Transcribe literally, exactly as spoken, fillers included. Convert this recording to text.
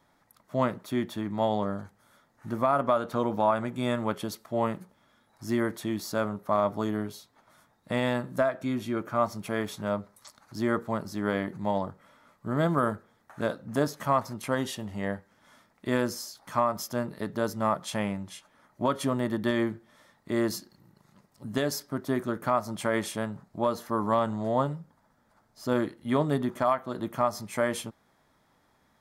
point two two molar, divided by the total volume again, which is zero point zero two seven five liters, and that gives you a concentration of zero point zero eight molar. Remember that this concentration here is constant, it does not change. What you'll need to do is, this particular concentration was for run one, so you'll need to calculate the concentration